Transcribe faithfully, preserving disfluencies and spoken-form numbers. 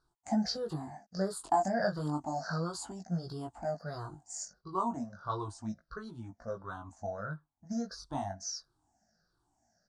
Computer, list other available Holosuite media programs. Loading Holosuite preview program for The Expanse.